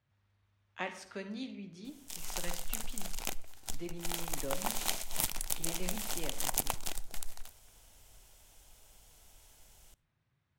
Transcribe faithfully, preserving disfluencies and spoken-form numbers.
Asconi lui dit qu'il serait stupide d'éliminer Dom, qu'il est l'héritier à sa place.